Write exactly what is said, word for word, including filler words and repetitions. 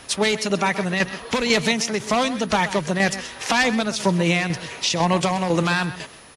its way to the back of the net, but he eventually found the back of the net five minutes from the end. Sean O'Donnell, the man